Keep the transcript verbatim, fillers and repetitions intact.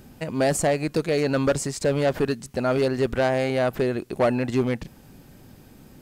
maths आएगी तो क्या ये नंबर सिस्टम या फिर जितना भी अलजेब्रा है या फिर कोऑर्डिनेट ज्योमेट्री